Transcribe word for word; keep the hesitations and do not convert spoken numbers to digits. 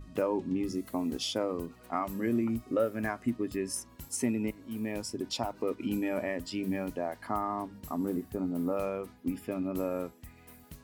dope music on the show. I'm really loving how people just sending in emails to the chop up email at gmail dot com. I'm really feeling the love. We feeling the love.